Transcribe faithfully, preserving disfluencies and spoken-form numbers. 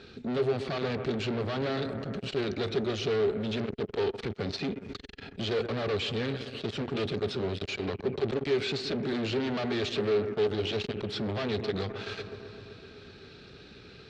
nową falę pielgrzymowania, dlatego że widzimy to po frekwencji, że ona rośnie w stosunku do tego, co było w zeszłym roku. Po drugie, wszyscy pielgrzymi mamy jeszcze w połowie września podsumowanie tego,